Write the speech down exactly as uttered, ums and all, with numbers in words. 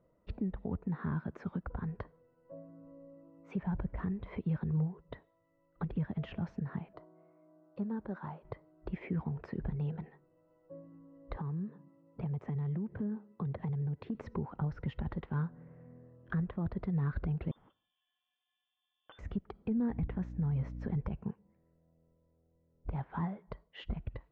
roten Haare zurückband. Sie war bekannt für ihren Mut und ihre Entschlossenheit, immer bereit, die Führung zu übernehmen. Tom, der mit seiner Lupe und einem Notizbuch ausgestattet war, antwortete nachdenklich: Es gibt immer etwas Neues zu entdecken. Der Wald steckt